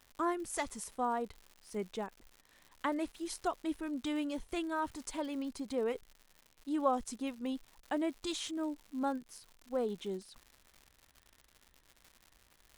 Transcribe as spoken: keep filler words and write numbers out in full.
"I'm satisfied," said Jack, "and if you stop me from doing a thing after telling me to do it, you are to give me an additional month's wages."